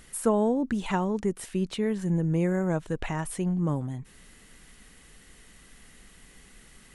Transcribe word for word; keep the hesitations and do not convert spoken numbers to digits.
Soul beheld its features in the mirror of the passing moment.